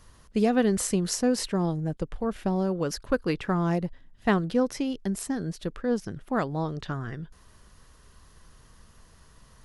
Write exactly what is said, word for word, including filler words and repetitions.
The evidence seemed so strong that the poor fellow was quickly tried, found guilty, and sentenced to prison for a long time.